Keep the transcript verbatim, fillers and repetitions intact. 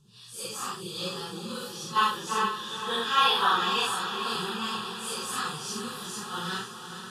sẽ giảm tỷ lệ là bốn mươi phẩy ba phần trăm. Đợt hai vào ngày hai mươi sáu tháng bảy năm nay sẽ giảm chín mươi phần trăm còn lại.